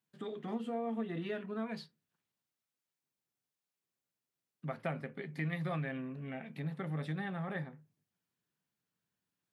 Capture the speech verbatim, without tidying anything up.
¿Tú, tú has usado joyería alguna vez? Bastante. Pe- ¿Tienes dónde? ¿En la- ¿Tienes perforaciones en las orejas?